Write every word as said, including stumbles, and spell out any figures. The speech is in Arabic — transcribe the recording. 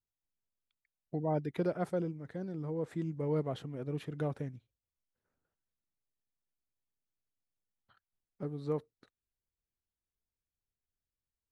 وبعد كده قفل المكان اللي هو فيه البوابة عشان ما يقدروش يرجعوا تاني. آه، بالظبط.